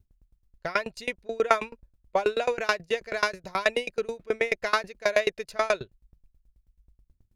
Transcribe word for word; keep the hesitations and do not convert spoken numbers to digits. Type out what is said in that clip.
काञ्चीपुरम पल्लव राज्यक राजधानीक रूपमे काज करैत छल।